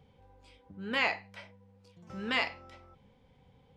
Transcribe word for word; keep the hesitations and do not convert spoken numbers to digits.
map, map.